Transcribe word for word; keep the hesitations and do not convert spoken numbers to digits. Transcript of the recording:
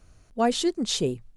Why shouldn't she?